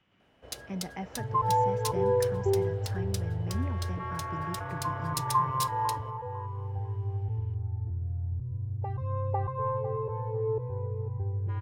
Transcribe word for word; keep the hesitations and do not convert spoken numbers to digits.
and the effort to assess them comes at a time when many of them are believed to be in decline.